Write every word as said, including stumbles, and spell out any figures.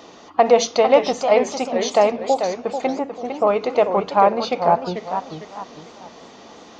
An der Stelle des einstigen Steinbruchs befindet sich heute der Botanische Garten.